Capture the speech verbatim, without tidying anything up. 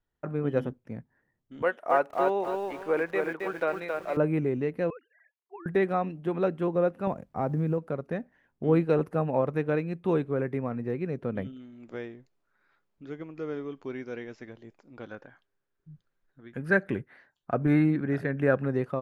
भी बजा सकती हैं। बट आज तो इक्वालिटी बिल्कुल टर्न अलग ही ले लिया, क्या उल्टे काम जो मतलब जो गलत काम आदमी लोग करते हैं वही गलत काम औरतें करेंगी तो इक्वालिटी मानी जाएगी, नहीं तो नहीं। हम्म वही, जो कि मतलब बिल्कुल पूरी तरीके से गलत गलत है अभी। Exactly exactly. अभी रिसेंटली आपने देखा